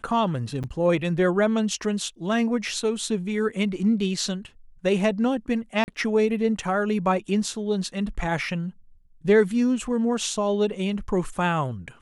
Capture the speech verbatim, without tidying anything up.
Commons employed in their remonstrance language so severe and indecent, they had not been actuated entirely by insolence and passion. Their views were more solid and profound.